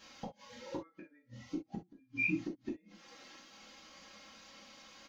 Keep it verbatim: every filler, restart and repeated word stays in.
quoique avec beaucoup de difficultés.